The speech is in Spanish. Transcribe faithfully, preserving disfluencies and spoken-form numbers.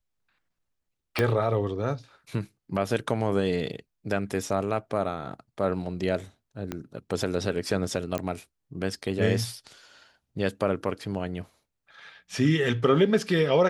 Qué raro, ¿verdad? Va a ser como de, de antesala para, para el mundial. El, pues el de selecciones, el normal. Ves que ya Sí. es, ya es para el próximo año. Sí, el problema es que ahora